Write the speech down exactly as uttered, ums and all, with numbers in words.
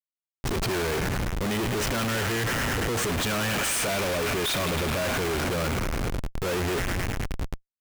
Look here, when you get this gun right here, it puts a giant satellite dish onto the back of his gun. Right here.